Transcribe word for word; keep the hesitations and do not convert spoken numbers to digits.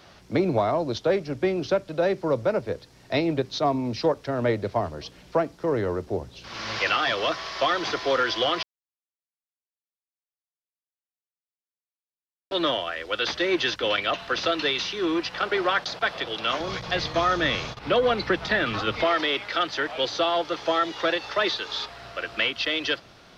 Meanwhile, the stage is being set today for a benefit aimed at some short-term aid to farmers. Frank Courier reports. In Iowa, farm supporters launched Illinois, where the stage is going up for Sunday's huge country rock spectacle known as Farm Aid. No one pretends the Farm Aid concert will solve the farm credit crisis, but it may change a